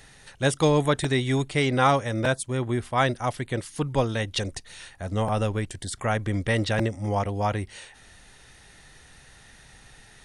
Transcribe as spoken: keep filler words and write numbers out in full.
Let's go over to the U K now, and that's where we find African football legend, and no other way to describe him, Benjani Mwaruwari.